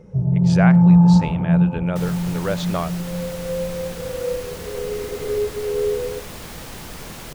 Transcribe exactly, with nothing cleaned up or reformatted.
Exactly the same, added another, and the rest nodded.